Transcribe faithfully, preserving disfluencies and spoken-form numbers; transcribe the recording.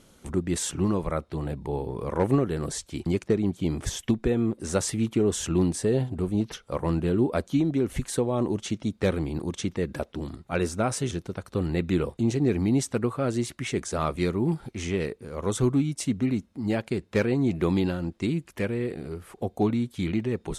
v době slunovratu nebo rovnodennosti některým tím vstupem zasvítilo slunce dovnitř rondelu a tím byl fixován určitý termín, určité datum. Ale zdá se, že to takto nebylo. Inženýr ministr dochází spíše k závěru, že rozhodující byly nějaké terénní dominanty, které v okolí ti lidé